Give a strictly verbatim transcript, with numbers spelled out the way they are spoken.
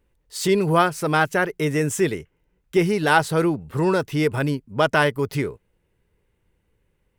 Xinhua समाचार एजेन्सीले केही लासहरू भ्रूण थिए भनी बताएको थियो।